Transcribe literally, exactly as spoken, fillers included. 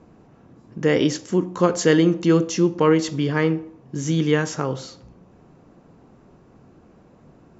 There IS Food Court Selling Teochew Porridge behind Zelia's House